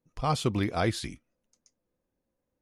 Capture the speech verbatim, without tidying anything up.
Possibly icy.